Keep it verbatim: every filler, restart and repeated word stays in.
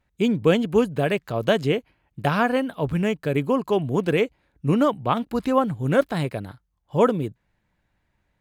ᱤᱧ ᱵᱟᱹᱧ ᱵᱩᱡᱷ ᱫᱟᱲᱮ ᱠᱟᱣᱫᱟ ᱡᱮ ᱰᱟᱦᱟᱨ ᱨᱮᱱ ᱚᱵᱷᱤᱱᱚᱭ ᱠᱟᱹᱨᱤᱜᱚᱞ ᱠᱚ ᱢᱩᱫᱽᱨᱮ ᱱᱩᱱᱟᱹᱜ ᱵᱟᱝ ᱯᱟᱹᱛᱭᱟᱹᱣᱟᱱ ᱦᱩᱱᱟᱹᱨ ᱛᱟᱦᱮᱸ ᱠᱟᱱᱟ ᱾ (ᱦᱚᱲ ᱢᱤᱫ)